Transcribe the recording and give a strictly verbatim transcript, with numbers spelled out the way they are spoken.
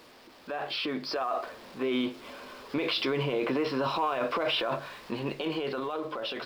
that shoots up the mixture in here, because this is a higher pressure, and in, in here is a low pressure.